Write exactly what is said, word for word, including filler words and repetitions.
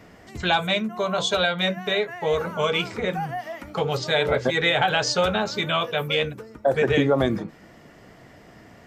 flamenco no solamente por origen, como se refiere a la zona, sino también... Efectivamente. Desde...